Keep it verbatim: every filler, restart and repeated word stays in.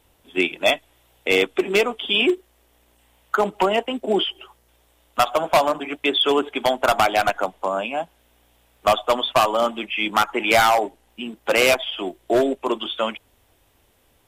dizer, né? É, primeiro que campanha tem custo. Nós estamos falando de pessoas que vão trabalhar na campanha, nós estamos falando de material impresso ou produção de